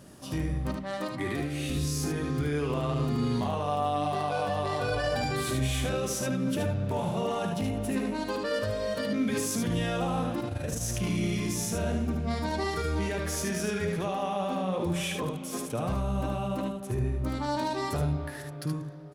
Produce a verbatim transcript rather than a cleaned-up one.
Když jsi byla malá, přišel jsem tě pohladit, ty bys měla hezký sen, jak si zvyklá už od táty, tak tu